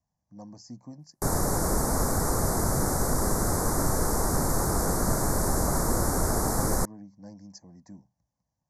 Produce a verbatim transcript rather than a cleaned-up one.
Number sequence. February nineteen seventy-two.